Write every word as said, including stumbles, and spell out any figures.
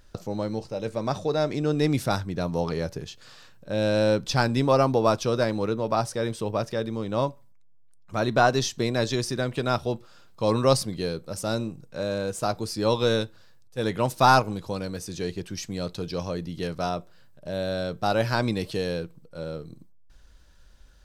پلتفرم‌های مختلف و من خودم اینو نمیفهمیدم واقعیتش. چندین بارم با بچه‌ها در این مورد ما بحث کردیم، صحبت کردیم و اینا، ولی بعدش به این نتیجه رسیدم که نه، خب کارون راست میگه، اصلا سبک و سیاق تلگرام فرق میکنه مثل جایی که توش میاد تا جاهای دیگه و برای همینه که